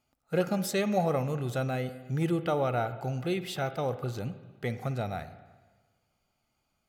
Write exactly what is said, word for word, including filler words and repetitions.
रोखोमसे महरावनो लुजानाय मिरु टावारा गंब्रै फिसा टावारफोरजों बेंखनजानाय।